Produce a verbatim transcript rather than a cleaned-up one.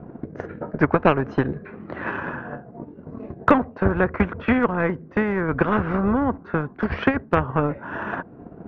De quoi parle-t-il? Quand la culture a été gravement touchée par